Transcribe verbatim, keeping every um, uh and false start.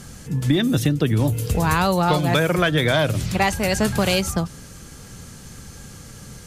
Bien me siento yo. Wow, wow. Con gracias. Verla llegar. Gracias, gracias por eso.